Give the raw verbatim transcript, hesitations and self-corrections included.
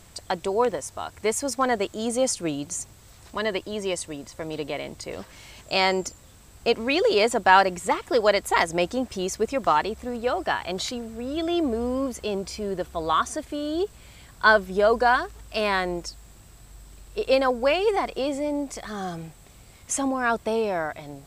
adore this book. This was one of the easiest reads, one of the easiest reads for me to get into. And it really is about exactly what it says, making peace with your body through yoga. And she really moves into the philosophy of yoga, and in a way that isn't um, somewhere out there and